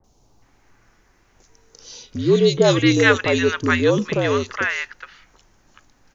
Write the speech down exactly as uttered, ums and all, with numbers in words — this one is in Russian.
Юлия Гаврилина поет миллион проектов.